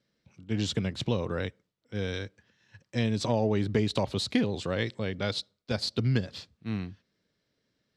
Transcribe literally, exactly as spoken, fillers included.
they're just going to explode, right? Uh, and it's always based off of skills, right? Like that's that's the myth. Mm.